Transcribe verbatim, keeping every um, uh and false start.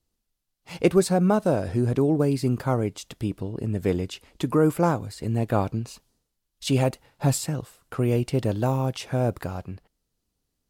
It was her mother who had always encouraged people in the village to grow flowers in their gardens. She had herself created a large herb garden,